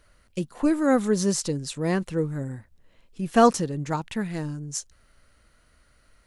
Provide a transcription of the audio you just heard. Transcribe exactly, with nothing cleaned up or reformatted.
A quiver of resistance ran through her. He felt it and dropped her hands.